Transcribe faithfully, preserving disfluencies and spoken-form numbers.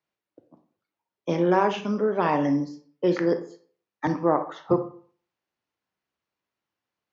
There are a large number of islands, islets and rocks hub.